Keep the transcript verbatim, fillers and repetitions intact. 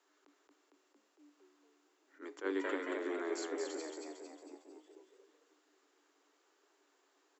Металлика, медленная смерть.